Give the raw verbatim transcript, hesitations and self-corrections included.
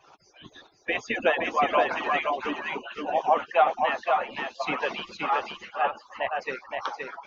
Beth yw'r enw o'r organ sydd yn athletic?